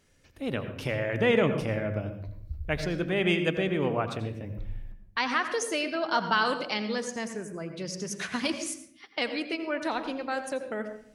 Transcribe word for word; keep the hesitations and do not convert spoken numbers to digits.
They don't care. They don't care about... Actually, the baby, the baby will watch anything. I have to say, though, about endlessness is like just describes everything we're talking about so perfectly.